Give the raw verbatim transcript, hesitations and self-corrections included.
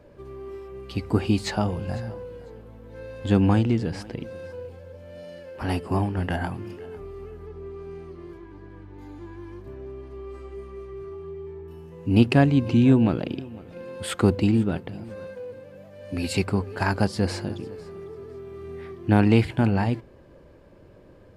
कि कोही छ होला जो मैले जस्तै मलाई घुमाउन डराउने। निकालिदियो मलाई उसको दिलबाट भिजेको कागज जसरी, न लेख्न लायक